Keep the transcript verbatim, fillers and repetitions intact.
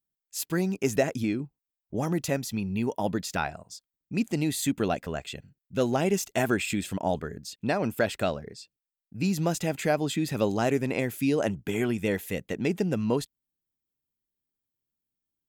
Spring, is that you? Warmer temps mean new Allbirds styles. Meet the new Superlight collection, the lightest ever shoes from Allbirds, now in fresh colors. These must-have travel shoes have a lighter-than-air feel and barely-there fit that made them the most